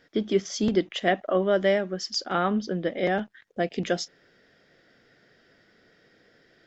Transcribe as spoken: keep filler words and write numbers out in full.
Did you see the chap over there with his arms in the air like he just